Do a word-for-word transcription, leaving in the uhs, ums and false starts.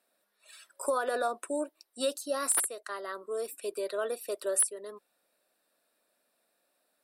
کوالالامپور یکی از سه قلمرو فدرال فدراسیون